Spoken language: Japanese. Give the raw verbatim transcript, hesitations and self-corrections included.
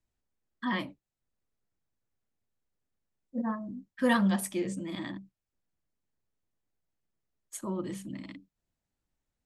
はい。フラン、フランが好きですね。そうですね。